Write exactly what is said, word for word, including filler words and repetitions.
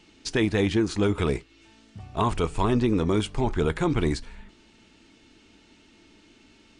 estate agents locally. After finding the most popular companies,